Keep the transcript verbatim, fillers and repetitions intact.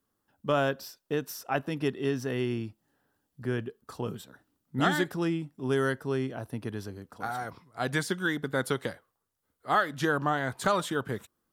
But it's, I think it is a good closer. Musically, right. lyrically, I think it is a good closer. I, I disagree, but that's okay. All right, Jeremiah, tell us your pick.